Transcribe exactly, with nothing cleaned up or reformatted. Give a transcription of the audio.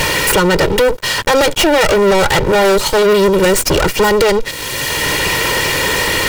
Selamat Abdul, a lecturer in law at Royal Holloway University of London,